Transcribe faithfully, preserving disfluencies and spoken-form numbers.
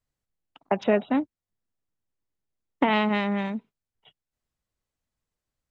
আচ্ছা আচ্ছা। হ্যাঁ হ্যাঁ হ্যাঁ।